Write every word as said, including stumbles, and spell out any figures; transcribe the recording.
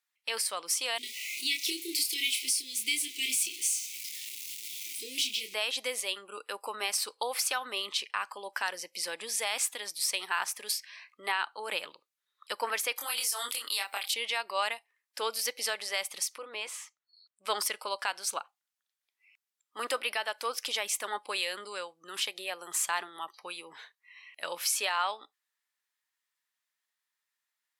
Eu sou a Luciana. E aqui eu conto história de pessoas desaparecidas. Hoje, dia dez de dezembro, eu começo oficialmente a colocar os episódios extras do Sem Rastros na Orelo. Eu conversei com eles ontem e a partir de agora, todos os episódios extras por mês vão ser colocados lá. Muito obrigada a todos que já estão apoiando. Eu não cheguei a lançar um apoio é, oficial.